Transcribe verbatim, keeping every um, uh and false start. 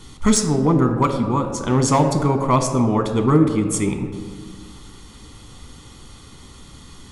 Percival wondered what he was, and resolved to go across the moor to the road he had seen.